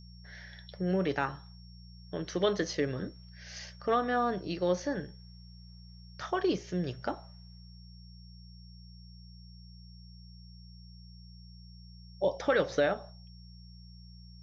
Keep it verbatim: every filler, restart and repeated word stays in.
동물이다. 그럼 두 번째 질문. 그러면 이것은 털이 있습니까? 어, 털이 없어요?